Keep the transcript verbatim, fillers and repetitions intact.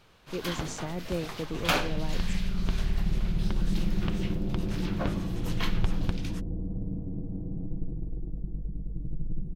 It was a sad day for the Israelites.